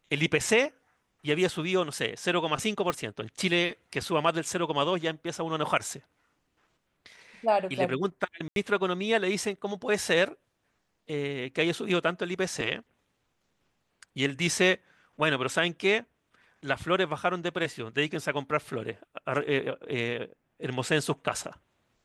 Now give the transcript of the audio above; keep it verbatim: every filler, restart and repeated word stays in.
el I P C y había subido, no sé, cero coma cinco por ciento. En Chile, que suba más del cero coma dos, ya empieza uno a enojarse. Claro, Y le claro. preguntan al ministro de Economía, le dicen, ¿cómo puede ser eh, que haya subido tanto el I P C? Y él dice, bueno, pero ¿saben qué? Las flores bajaron de precio, dedíquense a comprar flores, a- eh, eh, hermoseen sus casas.